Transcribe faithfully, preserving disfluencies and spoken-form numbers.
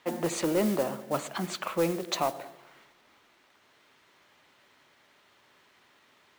The cylinder was unscrewing the top.